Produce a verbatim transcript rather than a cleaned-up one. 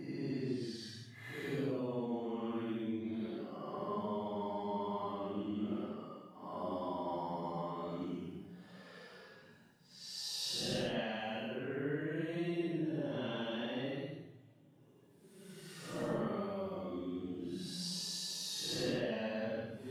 is going on, on Saturday night from